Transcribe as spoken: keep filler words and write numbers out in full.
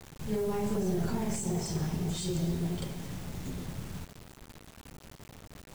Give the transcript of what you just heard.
Your wife was in a car accident tonight and she didn't make it.